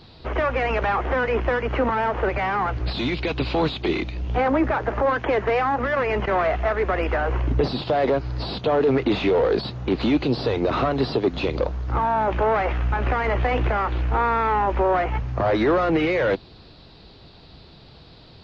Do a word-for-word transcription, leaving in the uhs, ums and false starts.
Still getting about thirty, thirty-two miles to the gallon. So you've got the four-speed. And we've got the four kids. They all really enjoy it. Everybody does. Missus Faga, stardom is yours if you can sing the Honda Civic jingle. Oh, boy. I'm trying to think. Uh, oh, boy. All right, you're on the air.